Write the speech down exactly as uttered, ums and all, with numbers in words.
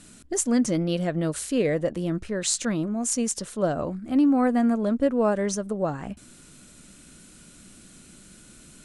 Miss Linton need have no fear that the impure stream will cease to flow, any more than the limpid waters of the Wye.